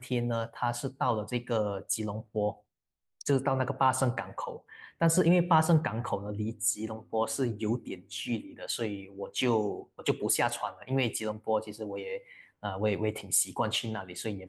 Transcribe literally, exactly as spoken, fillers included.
天呢，他是到了这个吉隆坡，就是到那个巴生港口。但是因为巴生港口呢离吉隆坡是有点距离的，所以我就我就不下船了。因为吉隆坡其实我也呃我也我也挺习惯去那里，所以也